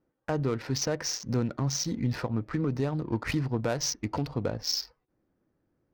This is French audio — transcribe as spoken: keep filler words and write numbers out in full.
Adolphe Sax donne ainsi une forme plus moderne aux cuivres basse et contrebasse.